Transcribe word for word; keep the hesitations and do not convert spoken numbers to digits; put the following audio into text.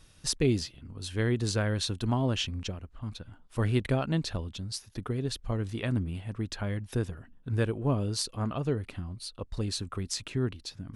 Vespasian was very desirous of demolishing Jotapata, for he had gotten intelligence that the greatest part of the enemy had retired thither, and that it was, on other accounts, a place of great security to them.